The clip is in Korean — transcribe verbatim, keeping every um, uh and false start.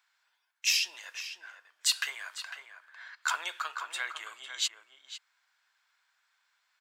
추진해야 됩니다. 집행해야 합니다. 강력한 검찰개혁이